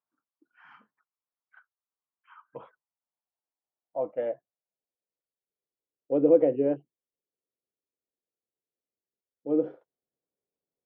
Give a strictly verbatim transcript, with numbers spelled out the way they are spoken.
OK，我怎么感觉我怎